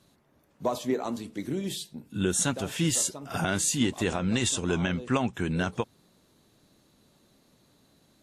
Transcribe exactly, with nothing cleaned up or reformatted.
Le Saint-Office a ainsi été ramené sur le même plan que n'importe